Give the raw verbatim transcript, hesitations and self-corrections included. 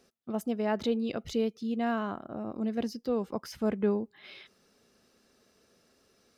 vlastně vyjádření o přijetí na uh, univerzitu v Oxfordu.